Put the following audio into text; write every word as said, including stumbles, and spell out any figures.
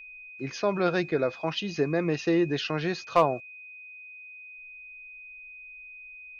Il semblerait que la franchise ait même essayé d'échanger Strahan.